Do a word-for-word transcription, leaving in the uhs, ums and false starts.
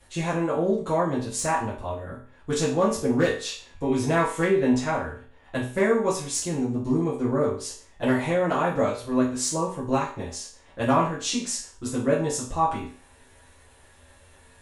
She had an old garment of satin upon her, which had once been rich, but was now frayed and tattered, and fairer was her skin than the bloom of the rose, and her hair and eyebrows were like the sloe for blackness, and on her cheeks was the redness of poppy.